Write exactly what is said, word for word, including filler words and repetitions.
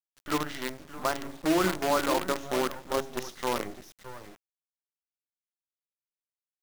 flourishing, one whole wall of the fort was destroyed.